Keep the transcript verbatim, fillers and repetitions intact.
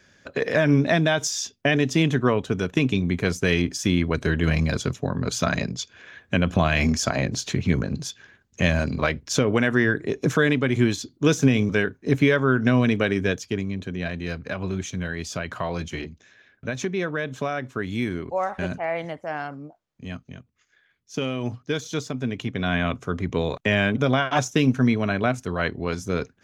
And and that's and it's integral to the thinking because they see what they're doing as a form of science and applying science to humans. And like, so whenever you're, for anybody who's listening there, if you ever know anybody that's getting into the idea of evolutionary psychology, that should be a red flag for you. Or vegetarianism. Uh, yeah, yeah. So that's just something to keep an eye out for people. And the last thing for me when I left the right was that